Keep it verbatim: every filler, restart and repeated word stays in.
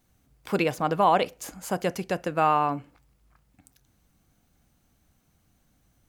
på det som hade varit. Så att jag tyckte att det var